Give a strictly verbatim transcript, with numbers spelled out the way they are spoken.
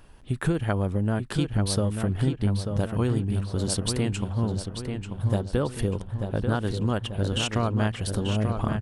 He could, however, not keep himself from hinting that Oileymead was a substantial home, and that Belfield had not as much as a straw mattress to lie upon.